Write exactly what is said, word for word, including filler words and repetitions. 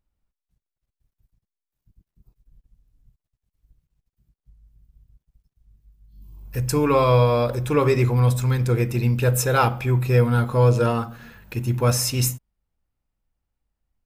E tu lo, e tu lo vedi come uno strumento che ti rimpiazzerà più che una cosa che ti può assistere.